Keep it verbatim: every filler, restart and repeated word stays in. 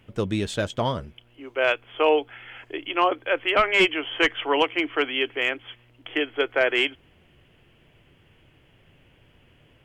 what they'll be assessed on. You bet. So, you know, at the young age of six, we're looking for the advanced kids at that age.